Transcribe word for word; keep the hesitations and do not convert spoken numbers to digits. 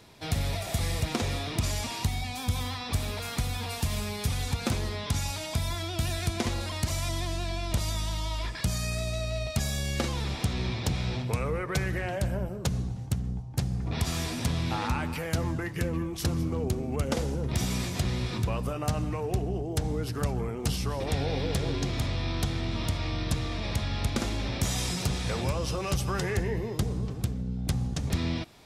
Begin to know it, but then I know it's growing strong. It wasn't a spring,